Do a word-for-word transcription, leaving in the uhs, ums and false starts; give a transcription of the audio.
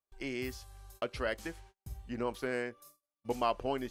is attractive. You know what I'm saying? But my point is